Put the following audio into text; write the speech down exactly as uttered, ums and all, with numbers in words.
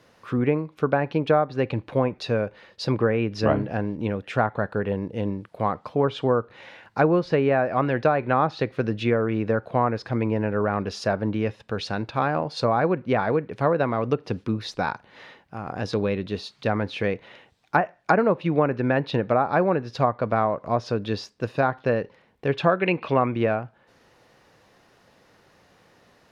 recruiting for banking jobs, they can point to some grades and, right. and you know, track record in, in quant coursework. I will say, yeah, on their diagnostic for the G R E, their quant is coming in at around a seventieth percentile. So I would, yeah, I would, if I were them, I would look to boost that uh, as a way to just demonstrate. I, I don't know if you wanted to mention it, but I, I wanted to talk about also just the fact that they're targeting Columbia.